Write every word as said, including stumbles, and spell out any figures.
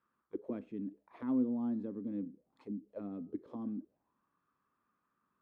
the question, how are the Lions ever going to can uh, become